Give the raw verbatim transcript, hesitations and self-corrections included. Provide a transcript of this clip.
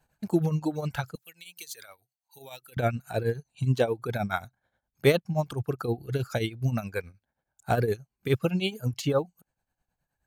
गुबुन-गुबुन थाखोफोरनि गेजेराव, हौवा गोदान आरो हिन्जाव गोदाना वेद मन्त्रफोरखौ रोखायै बुंनांगोन, आरो बेफोरनि ओंथियाव